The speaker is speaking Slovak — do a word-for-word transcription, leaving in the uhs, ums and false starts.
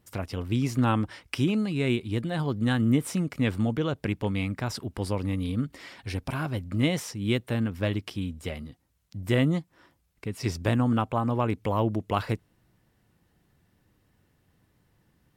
stratil význam, kým jej jedného dňa necinkne v mobile pripomienka s upozornením, že práve dnes je ten veľký deň. Deň, keď si s Benom naplánovali plavbu plachet